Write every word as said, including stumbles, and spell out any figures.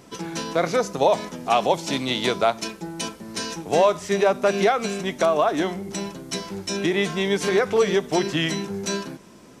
Торжество, а вовсе не еда. Вот сидят Татьяна с Николаем, перед ними светлые пути.